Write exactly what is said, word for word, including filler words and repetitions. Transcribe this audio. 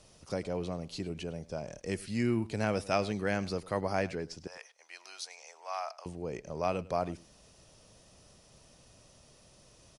looked like I was on a ketogenic diet. If you can have a thousand grams of carbohydrates a day and be losing a lot of weight, a lot of body